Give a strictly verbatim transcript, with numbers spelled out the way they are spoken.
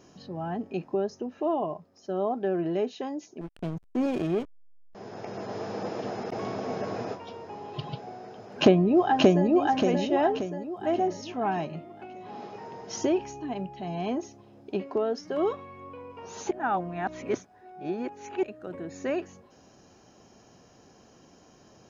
one equals to four. So the relations you can see is, can you answer can you this can question? Can you Let us try. six times ten equals to six. Now we have six. It's equal to six.